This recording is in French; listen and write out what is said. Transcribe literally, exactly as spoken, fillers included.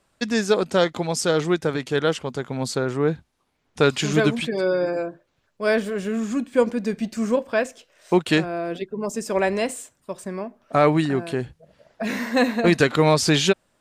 Et des... T'as commencé à jouer, t'avais quel âge quand t'as commencé à jouer? T'as... Tu Bon, joues j'avoue depuis... que ouais, je, je joue depuis un peu depuis toujours presque. Ok. Euh, j'ai commencé sur la N E S, forcément. Ah oui, Euh, ok. Oui, t'as commencé jeune.